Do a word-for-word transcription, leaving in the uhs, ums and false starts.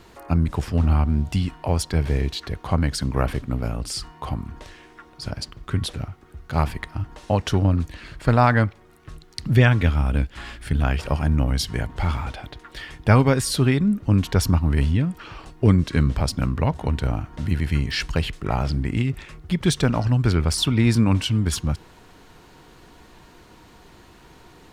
am Mikrofon haben, die aus der Welt der Comics und Graphic Novels kommen. Das heißt Künstler, Grafiker, Autoren, Verlage, wer gerade vielleicht auch ein neues Werk parat hat. Darüber ist zu reden und das machen wir hier. Und im passenden Blog unter w w w punkt sprechblasen punkt de gibt es dann auch noch ein bisschen was zu lesen und ein bisschen was